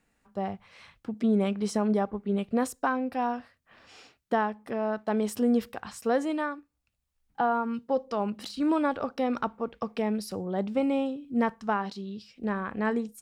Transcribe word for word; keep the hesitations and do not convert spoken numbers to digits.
pupínek, když se vám dělá pupínek na spánkách, tak uh, tam je slinivka a slezina. Um, potom přímo nad okem a pod okem jsou ledviny, na tvářích, na, na lících